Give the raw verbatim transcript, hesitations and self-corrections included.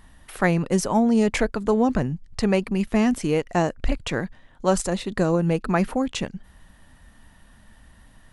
frame is only a trick of the woman to make me fancy it a picture, lest I should go and make my fortune.